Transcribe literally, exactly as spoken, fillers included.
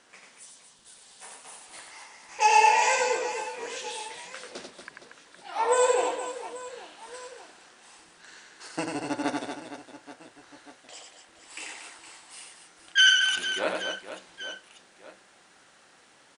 Good, good, good, good.